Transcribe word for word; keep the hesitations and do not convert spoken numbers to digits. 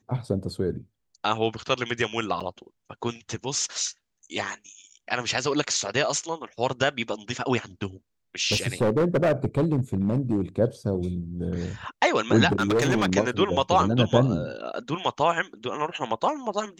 احسن تسويه دي. آه هو بيختار لي ميديم ويل على طول، فكنت بص يعني. انا مش عايز اقول لك السعوديه اصلا الحوار ده بيبقى نظيف قوي عندهم، مش بس يعني. السعوديه انت بقى بتتكلم في المندي والكبسه وال... ايوه الم... لا انا والبرياني بكلمك ان والمصبي، دول ده مطاعم، شغلانه دول م... تانية. دول مطاعم، دول انا اروح لمطاعم، المطاعم